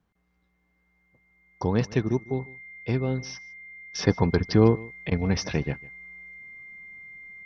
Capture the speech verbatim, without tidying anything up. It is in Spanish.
Con este grupo, Evans se convirtió en una estrella.